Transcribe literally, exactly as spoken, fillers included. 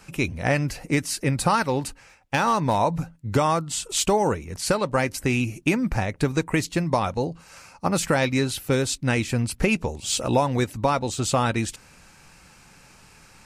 And it's entitled Our Mob, God's Story. It celebrates the impact of the Christian Bible on Australia's First Nations peoples, along with Bible Society's